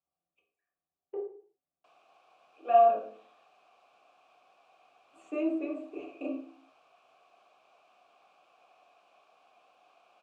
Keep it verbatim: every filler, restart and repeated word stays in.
Claro. Sí, sí, sí.